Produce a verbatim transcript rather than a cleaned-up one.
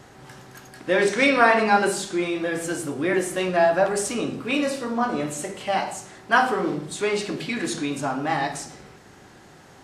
There's green writing on the screen. There says the weirdest thing that I've ever seen. Green is for money and sick cats, not for strange computer screens on Macs.